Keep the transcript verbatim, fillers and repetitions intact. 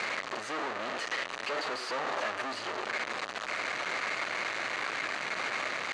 zéro huit quatre cents à Vouziers.